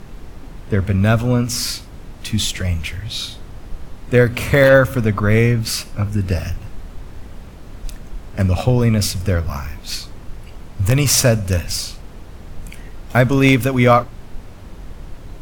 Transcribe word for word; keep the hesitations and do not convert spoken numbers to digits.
their benevolence to strangers, their care for the graves of the dead, and the holiness of their lives. Then he said this, I believe that we ought